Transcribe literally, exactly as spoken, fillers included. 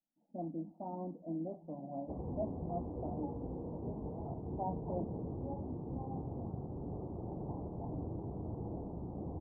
can be found in liberal ways, just website, uh, Catholic